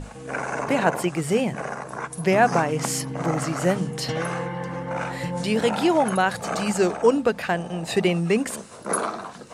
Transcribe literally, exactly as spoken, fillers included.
Wer hat sie gesehen? Wer weiß, wo sie sind? Die Regierung macht diese Unbekannten für den Links...